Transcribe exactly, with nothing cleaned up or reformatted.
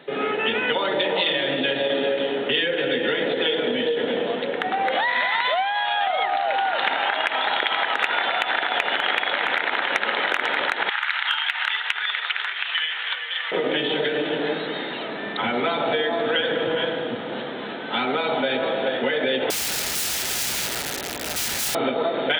is going to end here in the great state of Michigan. Of Michigan, I love their grit. I love the way they.